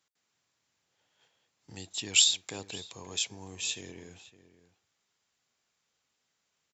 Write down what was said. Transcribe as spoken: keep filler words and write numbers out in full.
мятеж с пятой по восьмую серию